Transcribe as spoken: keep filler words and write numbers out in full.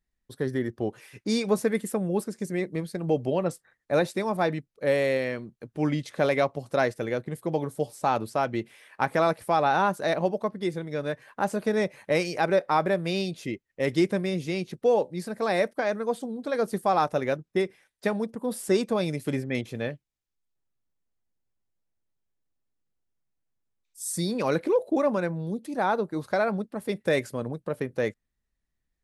Músicas dele, pô. E você vê que são músicas que, mesmo sendo bobonas, elas têm uma vibe é, política legal por trás, tá ligado? Que não fica um bagulho forçado, sabe? Aquela que fala, ah, é Robocop gay, se não me engano, né? Ah, só que, né? É, abre, abre a mente, é gay também é gente. Pô, isso naquela época era um negócio muito legal de se falar, tá ligado? Porque tinha muito preconceito ainda, infelizmente, né? Sim, olha que loucura, mano. É muito irado. Os caras eram muito pra Fentex, mano. Muito pra Fentex.